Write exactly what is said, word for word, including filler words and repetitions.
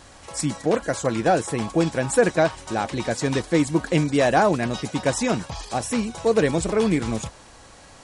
Si por casualidad se encuentran cerca, la aplicación de Facebook enviará una notificación. Así podremos reunirnos.